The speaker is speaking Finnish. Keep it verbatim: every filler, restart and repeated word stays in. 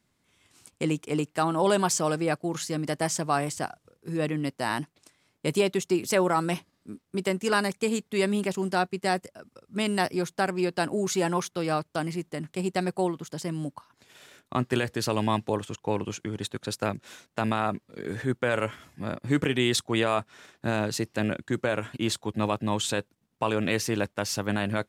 Eli, eli on olemassa olevia kursseja, mitä tässä vaiheessa hyödynnetään. Ja tietysti seuraamme, miten tilanne kehittyy ja mihinkä suuntaan pitää mennä. Jos tarvitsee jotain uusia nostoja ottaa, niin sitten kehitämme koulutusta sen mukaan. Antti Lehtisalo Maanpuolustuskoulutusyhdistyksestä. Tämä hyper, hybridi-isku ja ä, sitten kyberiskut, ne ovat nousseet paljon esille tässä Venäjän